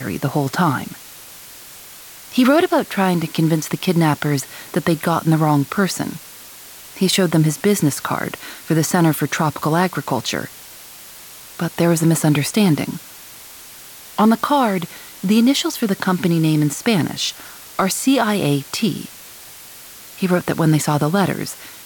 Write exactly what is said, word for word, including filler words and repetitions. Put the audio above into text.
the whole time. He wrote about trying to convince the kidnappers that they'd gotten the wrong person. He showed them his business card for the Center for Tropical Agriculture. But there was a misunderstanding. On the card, the initials for the company name in Spanish are C I A T. He wrote that when they saw the letters,